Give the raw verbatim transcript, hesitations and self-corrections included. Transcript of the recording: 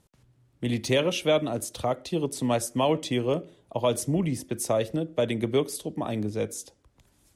Militärisch werden als Tragtiere zumeist Maultiere, auch als Mulis bezeichnet, bei den Gebirgstruppen eingesetzt.